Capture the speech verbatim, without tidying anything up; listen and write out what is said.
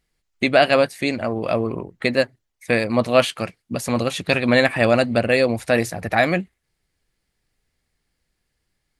في بقى غابات فين او او كده، في مدغشقر. بس مدغشقر مليانه حيوانات بريه ومفترسه هتتعامل.